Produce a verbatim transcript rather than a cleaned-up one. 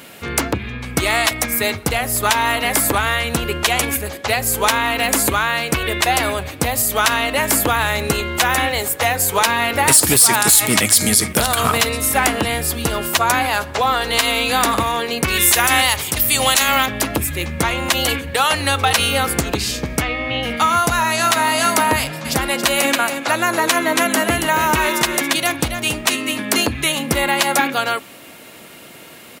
Yeah, said that's why, that's why I need a gangster. That's why, that's why I need a bad one. That's why, that's why I need violence. That's why, that's exclusive why. Exclusive to Spinx Music dot com. Love in silence, we on fire. Wanting your only desire. If you wanna rock, you can stick by me. Don't nobody else do the shit like me. Oh why, oh why, oh why. Tryna jam my la la la la la la la la la. Get up, think, think, think, think, think that I ever gonna.